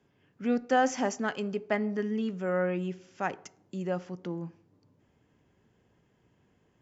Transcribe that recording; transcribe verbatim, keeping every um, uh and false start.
Reuters has not independently verified either photo